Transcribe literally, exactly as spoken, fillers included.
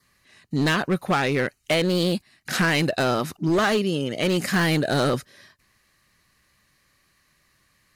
not require any kind of lighting, any kind of